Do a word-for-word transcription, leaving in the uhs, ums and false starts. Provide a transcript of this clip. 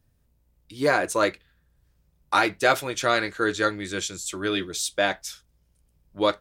yeah, it's like, I definitely try and encourage young musicians to really respect what